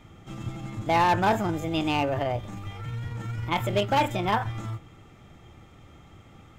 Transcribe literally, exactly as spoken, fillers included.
There are Muslims in the neighborhood. That's a big question, though.